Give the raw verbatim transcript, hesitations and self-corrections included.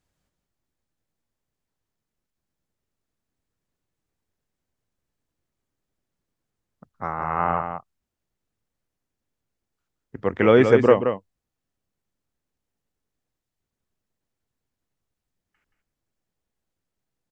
Ah, ¿y por qué lo dices, bro?